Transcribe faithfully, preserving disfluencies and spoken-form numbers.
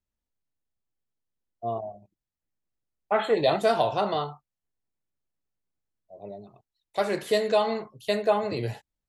啊，他是梁山好汉吗？哦，他梁山好汉，他是天罡天罡里面。